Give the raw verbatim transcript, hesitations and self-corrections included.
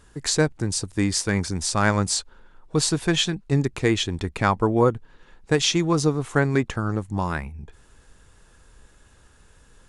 Acceptance of these things in silence was sufficient indication to Cowperwood that she was of a friendly turn of mind.